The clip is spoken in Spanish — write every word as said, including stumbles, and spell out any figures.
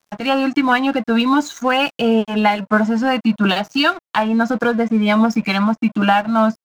materia de último año que tuvimos fue eh, la, el proceso de titulación. Ahí nosotros decidíamos si queremos titularnos